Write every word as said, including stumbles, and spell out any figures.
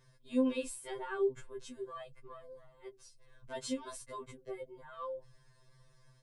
You may set out what you like, my lads, but you must go to bed now.